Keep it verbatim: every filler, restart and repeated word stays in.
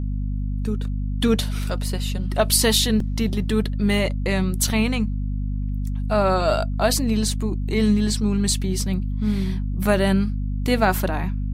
Dut. Dut. Obsession. Obsession, diddly dut, med øhm, træning. Og også en lille, spu- en lille smule med spisning. Mm. Hvordan det var for dig?